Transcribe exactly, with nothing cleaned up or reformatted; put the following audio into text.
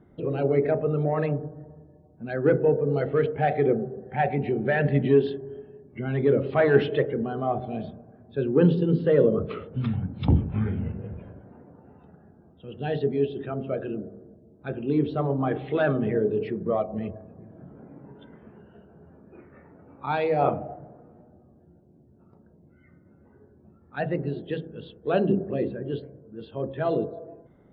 When I wake up in the morning and I rip open my first packet of, package of Vantages, trying to get a fire stick in my mouth, and I, it says Winston-Salem. So it's nice of you to come so I could, I could leave some of my phlegm here that you brought me. I, uh, I think this is just a splendid place. I just, this hotel is